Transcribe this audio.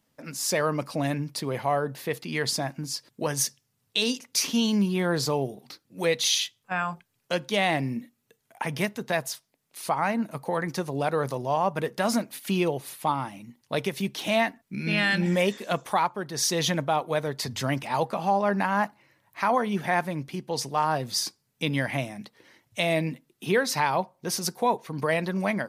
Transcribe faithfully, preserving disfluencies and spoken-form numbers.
Sarah McLin to a hard fifty-year sentence, was eighteen years old, which, wow. Again, I get that that's fine according to the letter of the law, but it doesn't feel fine. Like if you can't m- make a proper decision about whether to drink alcohol or not, how are you having people's lives in your hand? And here's how. This is a quote from Brandon Winger.